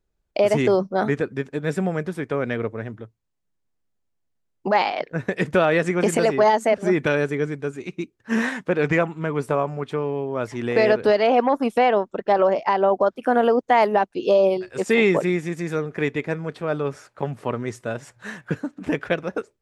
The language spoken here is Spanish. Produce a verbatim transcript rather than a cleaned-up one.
Eres Sí, tú, ¿no? liter- lit- en ese momento estoy todo de negro, por ejemplo. Bueno, Todavía sigo ¿qué se siendo le así. puede hacer, no? Sí, todavía sigo siendo así. Pero digamos, me gustaba mucho así Pero tú leer. eres hemofifero, porque a los, a los góticos no les gusta el, lapi- el, el Sí, fútbol. sí, sí, sí, son, critican mucho a los conformistas. ¿Te acuerdas?